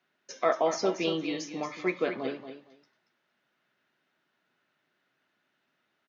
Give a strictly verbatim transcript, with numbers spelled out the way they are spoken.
are also being used more frequently.